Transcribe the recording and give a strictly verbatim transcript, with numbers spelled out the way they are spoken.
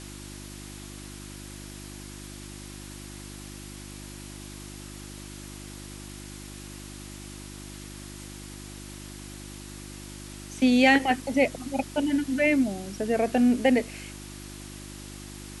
Sí, además, hace hace rato no nos vemos, hace rato no- de-